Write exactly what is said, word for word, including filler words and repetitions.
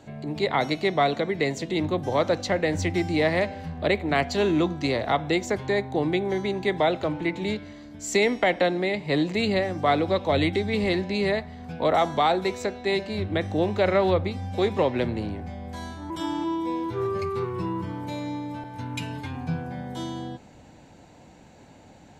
इनके आगे के बाल का भी डेंसिटी इनको बहुत अच्छा डेंसिटी दिया है और एक नेचुरल लुक दिया है। आप देख सकते हैं कोम्बिंग में भी इनके बाल कम्प्लीटली सेम पैटर्न में हेल्दी है, बालों का क्वालिटी भी हेल्दी है और आप बाल देख सकते हैं कि मैं कोम कर रहा हूँ अभी, कोई प्रॉब्लम नहीं है।